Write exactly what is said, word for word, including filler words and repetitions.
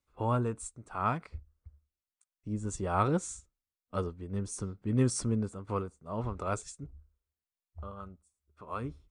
vorletzten Tag dieses Jahres. Also wir nehmen es zum, wir nehmen es zumindest am vorletzten auf, am dreißigsten Und für euch